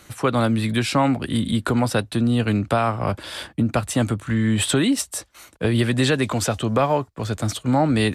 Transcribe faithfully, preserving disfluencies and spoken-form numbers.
fois dans la musique de chambre, il, il commence à tenir une part, une partie un peu plus soliste. Euh, il y avait déjà des concertos baroques pour cet instrument, mais